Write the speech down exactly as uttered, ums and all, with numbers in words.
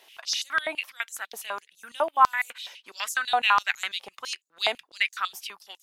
shivering throughout this episode. You know why. You also know now that I'm a complete wimp when it comes to cold